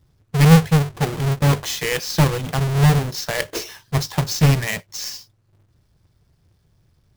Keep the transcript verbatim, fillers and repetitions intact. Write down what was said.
Many people in Berkshire, Surrey and Middlesex must have seen it.